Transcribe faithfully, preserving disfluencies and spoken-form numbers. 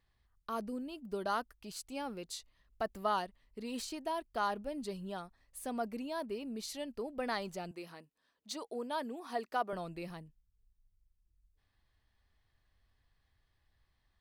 ਆਧੁਨਿਕ ਦੌੜਾਕ ਕਿਸ਼ਤੀਆਂ ਵਿੱਚ, ਪਤਵਾਰ ਰੇਸ਼ੇਦਾਰ ਕਾਰਬਨ ਜਿਹੀਆਂ ਸਮੱਗਰੀਆਂ ਦੇ ਮਿਸ਼ਰਣ ਤੋਂ ਬਣਾਏ ਜਾਂਦੇ ਹਨ ਜੋ ਉਨ੍ਹਾਂ ਨੂੰ ਹਲਕਾ ਬਣਾਉਂਦੇ ਹਨ।